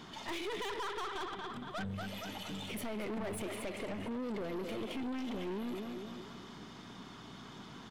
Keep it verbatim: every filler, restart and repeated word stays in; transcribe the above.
Because I don't know what sex sex that I'm going to. Do I look at the camera? Do I not?